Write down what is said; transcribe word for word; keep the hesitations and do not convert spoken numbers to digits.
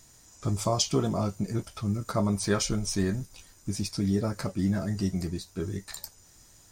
Beim Fahrstuhl im alten Elbtunnel kann man sehr schön sehen, wie sich zu jeder Kabine ein Gegengewicht bewegt.